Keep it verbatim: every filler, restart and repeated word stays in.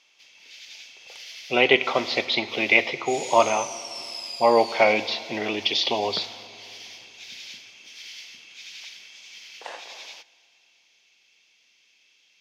Related concepts include ethical, honour, moral codes and religious laws.